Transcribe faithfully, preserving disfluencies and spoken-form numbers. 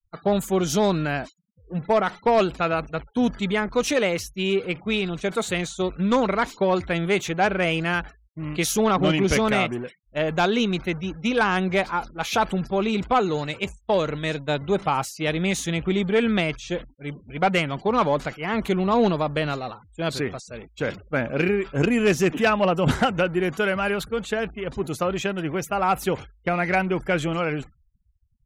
comfort zone un po' raccolta da, da tutti i biancocelesti e qui in un certo senso non raccolta invece da Reina, mm, che su una conclusione eh, dal limite di, di Lang ha lasciato un po' lì il pallone e Former da due passi ha rimesso in equilibrio il match, ribadendo ancora una volta che anche l'uno a uno va bene alla Lazio, eh, per sì, passare. Certo. Beh, ri- riresettiamo la domanda al direttore Mario Sconcerti. Appunto stavo dicendo di questa Lazio che ha una grande occasione. Ora